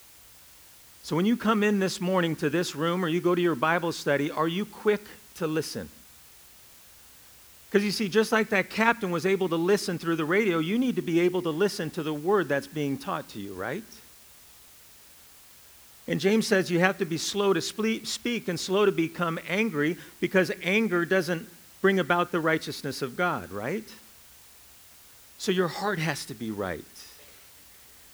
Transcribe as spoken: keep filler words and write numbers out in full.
So when you come in this morning to this room or you go to your Bible study, are you quick to listen? Because you see, just like that captain was able to listen through the radio, you need to be able to listen to the word that's being taught to you, right? And James says you have to be slow to speak and slow to become angry, because anger doesn't bring about the righteousness of God, right? So your heart has to be right.